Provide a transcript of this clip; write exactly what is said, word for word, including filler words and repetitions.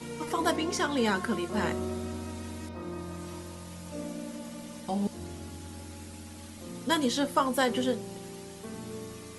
放在冰箱里啊，可丽派。哦，那你是放在就是